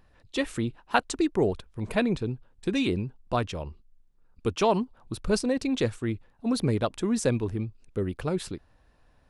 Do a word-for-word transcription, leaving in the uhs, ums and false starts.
Geoffrey had to be brought from Kennington to the inn by John. But John was personating Geoffrey and was made up to resemble him very closely.